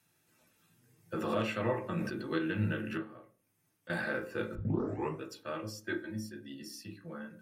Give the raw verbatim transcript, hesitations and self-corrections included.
Dɣa cṛurqent-d wallen n lǧuheṛ, ahat ad tfaṛes tiṭ-nnes d yis-sekwan.